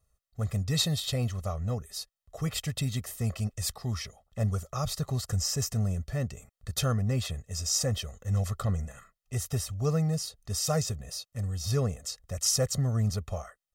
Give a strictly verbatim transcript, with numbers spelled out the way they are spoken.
When conditions change without notice, quick strategic thinking is crucial, and with obstacles consistently impending, determination is essential in overcoming them. It's this willingness, decisiveness, and resilience that sets Marines apart.